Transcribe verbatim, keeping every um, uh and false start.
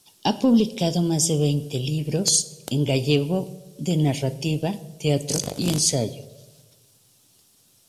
Ha publicado más de veinte libros en gallego de narrativa, teatro y ensayo.